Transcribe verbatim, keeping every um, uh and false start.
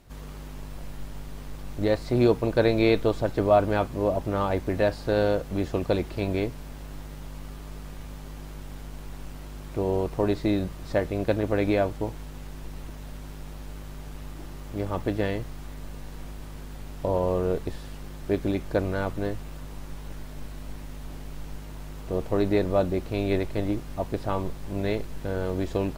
जैसे ही ओपन करेंगे तो सर्च बार में आप अपना आईपी एड्रेस विजुअल का लिखेंगे, तो थोड़ी सी सेटिंग करनी पड़ेगी आपको। यहाँ पे जाएं और इस पे क्लिक करना है आपने। तो थोड़ी देर बाद देखें, ये देखें जी आपके सामने विजुअल